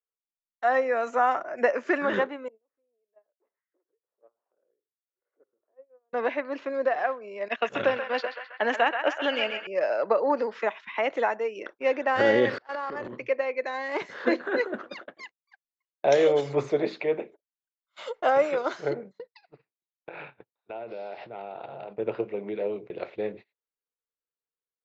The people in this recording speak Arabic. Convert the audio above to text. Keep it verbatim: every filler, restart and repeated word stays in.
أيوه صح، ده فيلم غبي منه أنا باحب الفيلم ده أوي، يعني خاصةً المشهد أنا ساعات أصلًا يعني باقوله في ح في حياتي العادية، يا جدعان أيوه. أنا عملت كده يا جدعان. أيوه ما تبصّليش كده. أيوه. لا ده إحنا عندنا خبرة كبيرة أوي في الأفلام.